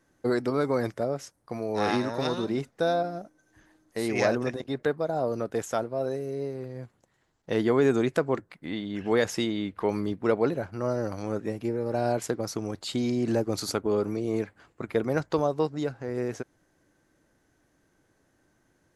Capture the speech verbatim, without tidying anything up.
Lo que tú me comentabas, como ir como Ah, turista, e igual uno fíjate. tiene que ir preparado, no te salva de... eh, yo voy de turista porque, y voy así con mi pura polera. No, no, no, uno tiene que prepararse con su mochila, con su saco de dormir, porque al menos toma dos días. eh,